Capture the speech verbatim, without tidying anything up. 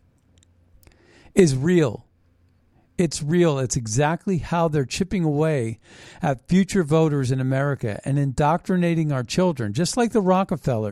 is real. It's real. It's exactly how they're chipping away at future voters in America and indoctrinating our children, just like the Rockefellers.